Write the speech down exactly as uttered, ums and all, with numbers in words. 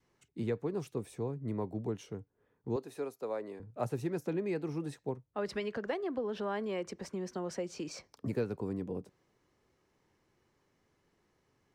И я понял, что все, не могу больше. Вот и все расставание. А со всеми остальными я дружу до сих пор. А у тебя никогда не было желания, типа, с ними снова сойтись? Никогда такого не было.